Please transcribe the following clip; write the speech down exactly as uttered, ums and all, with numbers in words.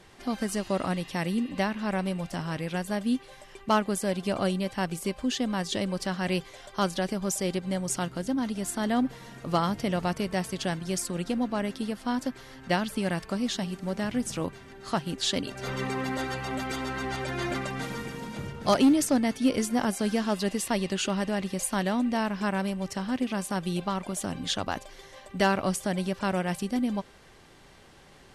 تحفظ قرآن کریم در حرم مطهر رضوی، برگزاری آیین تعویض پوش مضجع مطهر حضرت حسین ابن موسی الکاظم علیه السلام و تلاوت دست جمعی سوره مبارکه فتح در زیارتگاه شهید مدرس رو خواهید شنید. آیین سنتی اذن عزای حضرت سید الشهدا علیه السلام در حرم مطهر رضوی برگزار می شود. در آستانه فرارسیدن